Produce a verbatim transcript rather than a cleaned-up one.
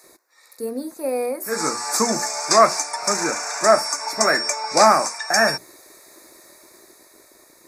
Gimme kiss. Here's a toothbrush. Cause your breath smell like wild ass.